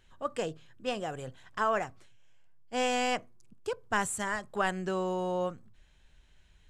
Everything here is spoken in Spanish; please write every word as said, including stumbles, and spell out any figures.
Ok, bien, Gabriel. Ahora, eh, ¿qué pasa cuando